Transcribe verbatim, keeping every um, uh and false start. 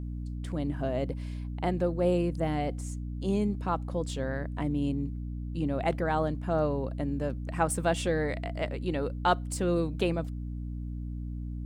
twinhood and the way that in pop culture, I mean, you know, Edgar Allan Poe and the House of Usher, uh, you know, up to Game of